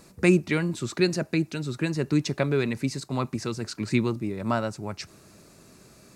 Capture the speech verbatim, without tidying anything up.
Patreon, suscríbanse a Patreon, suscríbanse a Twitch a cambio de beneficios como episodios exclusivos, videollamadas, watch